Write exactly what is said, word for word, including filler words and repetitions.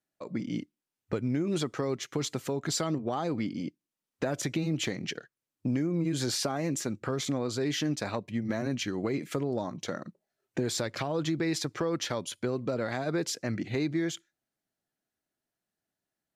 what we eat. But Noom's approach puts the focus on why we eat. That's a game changer. Noom uses science and personalization to help you manage your weight for the long term. Their psychology-based approach helps build better habits and behaviors